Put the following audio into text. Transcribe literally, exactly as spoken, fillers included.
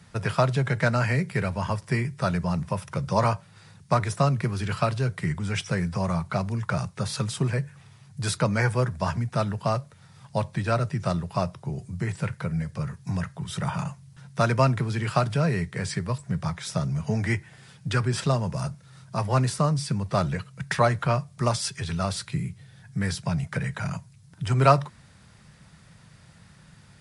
वज़ीर ख़ारजा का कहना है कि रवा हफ्ते तालिबान वफ्द का दौरा पाकिस्तान के वज़ीर ख़ारजा के गुज़श्ता दौरा काबुल का तसलसल है, जिसका महवर बाहमी ताल्लुकात और तिजारती ताल्लुकात को बेहतर करने पर मरकूज रहा। तालिबान के वज़ीर ख़ारजा एक ऐसे वक्त में पाकिस्तान में होंगे जब इस्लामाबाद अफगानिस्तान से मुताल्लिक ट्राइका प्लस इजलास की मेजबानी करेगा। जुमेरात को